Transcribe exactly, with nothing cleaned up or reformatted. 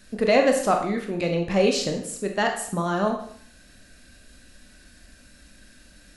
could ever stop you from getting patients with that smile.